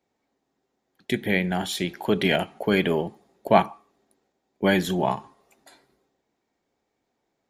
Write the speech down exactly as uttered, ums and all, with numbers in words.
Tipe nasi kudia kwedo kwak wezua.